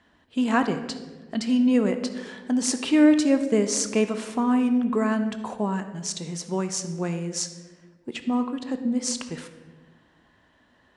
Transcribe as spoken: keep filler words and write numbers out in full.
He had it, and he knew it, and the security of this gave a fine, grand quietness to his voice and ways, which Margaret had missed before.